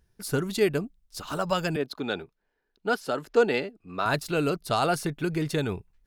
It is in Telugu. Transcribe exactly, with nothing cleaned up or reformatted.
సర్వ్ చేయడం చాలా బాగా నేర్చుకున్నాను. నా సర్వ్తోనే మ్యాచ్లలో చాలా సెట్లు గెలిచాను.